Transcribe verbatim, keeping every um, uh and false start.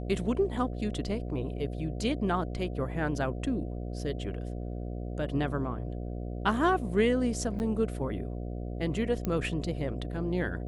"It wouldn't help you to take me if you did not take your hands out too," said Judith. "But never mind. I have really something good for you." And Judith motioned to him to come nearer.